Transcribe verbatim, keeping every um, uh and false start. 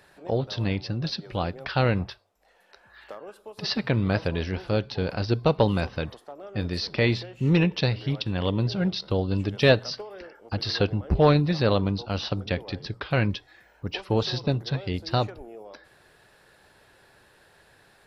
alternates in the supplied current. The second method is referred to as the bubble method. In this case, miniature heating elements are installed in the jets. At a certain point, these elements are subjected to current, which forces them to heat up.